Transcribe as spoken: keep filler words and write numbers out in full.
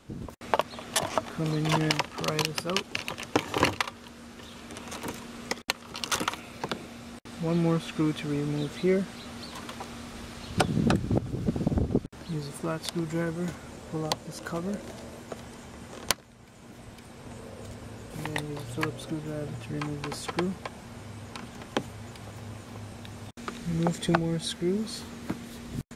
come in here and pry this out. One more screw to remove here. Use a flat screwdriver, pull off this cover. And then use a Phillips screwdriver to remove this screw. Remove two more screws.